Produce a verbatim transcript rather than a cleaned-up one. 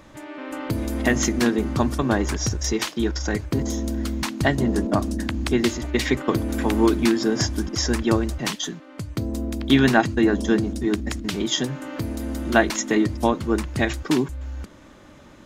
Hand signaling compromises the safety of cyclists, and in the dark, it is difficult for road users to discern your intention. Even after your journey to your destination, lights that you thought were theft-proof